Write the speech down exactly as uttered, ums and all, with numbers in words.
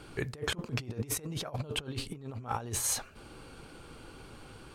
der Clubmitglieder. Die sende ich auch natürlich Ihnen nochmal alles